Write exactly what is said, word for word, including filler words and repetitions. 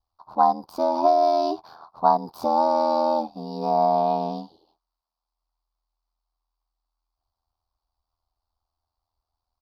one day, one day.